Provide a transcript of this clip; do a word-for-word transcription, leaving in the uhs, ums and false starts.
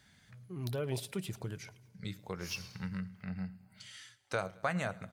Да, в институте и в колледже. И в колледже. Угу, угу. Так, понятно.